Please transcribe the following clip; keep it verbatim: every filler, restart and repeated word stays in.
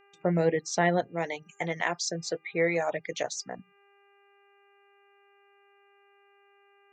promoted silent running and an absence of periodic adjustment.